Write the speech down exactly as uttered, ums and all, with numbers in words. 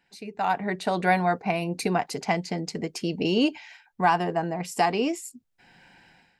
She thought her children were paying too much attention to the T V rather than their studies.